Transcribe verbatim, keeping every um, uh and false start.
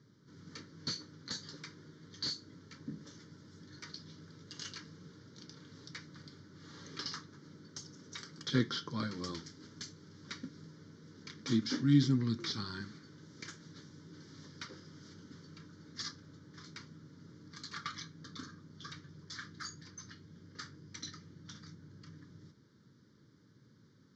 Takes quite well. Keeps reasonable time.